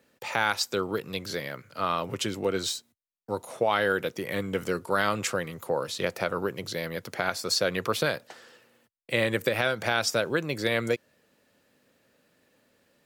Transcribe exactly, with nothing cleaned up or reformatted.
pass their written exam, uh, which is what is required at the end of their ground training course. You have to have a written exam. You have to pass the seventy percent. And if they haven't passed that written exam, they